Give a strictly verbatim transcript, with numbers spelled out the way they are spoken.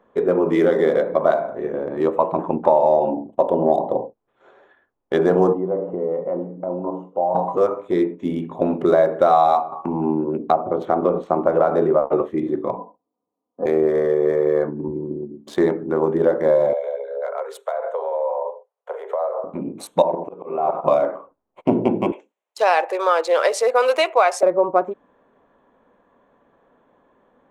E devo dire che, vabbè, eh, io ho fatto anche un po', ho fatto nuoto e devo dire che è, è uno sport che ti completa mh, a trecentosessanta gradi a livello fisico. E, mh, sì, devo dire che rispetto per chi fa mh, sport con l'acqua, ecco. Certo, immagino. E secondo te può essere compatibile?